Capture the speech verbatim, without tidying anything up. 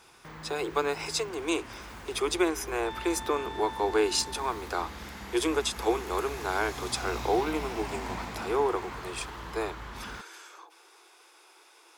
자, 이번에 혜진님이 이 조지 벤슨의 Please Don't Walk Away 신청합니다. 요즘같이 더운 여름날 더 잘 어울리는 곡인 것 같아요 라고 보내주셨는데,